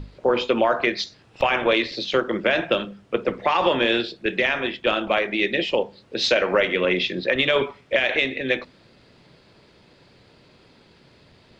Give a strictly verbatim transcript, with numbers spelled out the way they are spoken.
Of course, the markets find ways to circumvent them, but the problem is the damage done by the initial set of regulations. And you know, uh, in, in the